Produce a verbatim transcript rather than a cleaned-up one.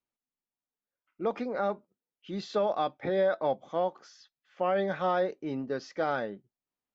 Looking up, he saw a pair of hawks flying high in the sky.